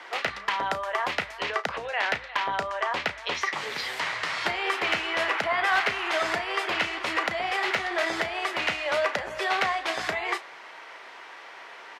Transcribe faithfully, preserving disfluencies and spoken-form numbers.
Ahora locura, ahora escucha. Baby, you cannot be a lady today and tonight, maybe you'll dance till like a prince.